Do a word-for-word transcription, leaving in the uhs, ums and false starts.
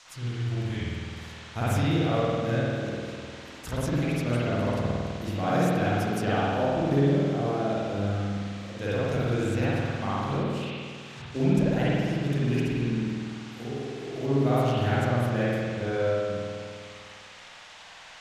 Hat sie auch, ne, trotzdem kriege ich zum Beispiel einen Doktor. Ich weiß, der hat sozial auch Probleme, aber äh, der Doktor wird sehr pragmatisch und eigentlich mit dem richtigen orographischen Herzanfleck äh,